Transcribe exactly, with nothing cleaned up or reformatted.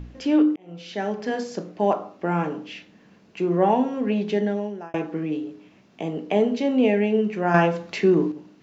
Rescue and Shelter Support Branch, Jurong Regional Library, and Engineering Drive two.